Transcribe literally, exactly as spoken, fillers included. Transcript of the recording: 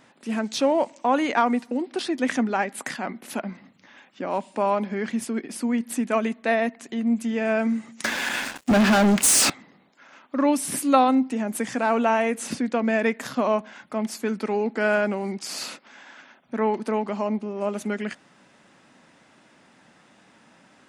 die haben schon alle auch mit unterschiedlichem Leid zu kämpfen. Japan, hohe Suizidalität, Indien, wir haben Russland, die haben sicher auch Leid, Südamerika, ganz viel Drogen und Drogenhandel, alles Mögliche.